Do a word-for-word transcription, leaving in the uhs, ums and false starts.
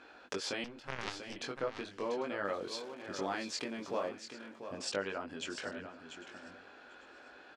At the same time, he took up his bow and arrows, his lion skin and club, and started on his return.